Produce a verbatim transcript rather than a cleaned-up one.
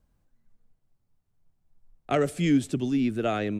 I refuse to believe that I am